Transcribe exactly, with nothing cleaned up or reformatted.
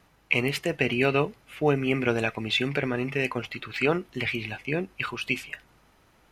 En este período fue miembro de la Comisión permanente de Constitución, Legislación y Justicia.